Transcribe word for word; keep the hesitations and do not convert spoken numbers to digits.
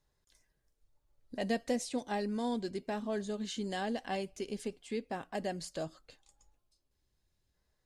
L'adaptation allemande des paroles originales a été effectuée par Adam Storck.